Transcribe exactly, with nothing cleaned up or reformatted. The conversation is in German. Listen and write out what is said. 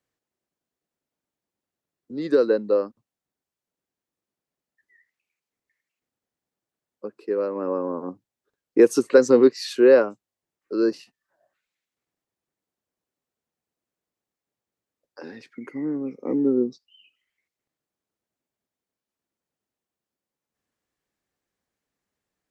Niederländer. Okay, warte mal, warte mal. Jetzt ist es langsam wirklich schwer. Also ich... Ich bin kaum was anderes.